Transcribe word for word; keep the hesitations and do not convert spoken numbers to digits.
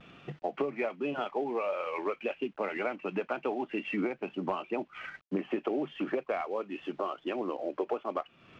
On peut regarder encore euh, replacer le programme. Ça dépend trop de ses sujets de subventions. Mais c'est trop sujet à avoir des subventions. Là. On ne peut pas s'embarquer.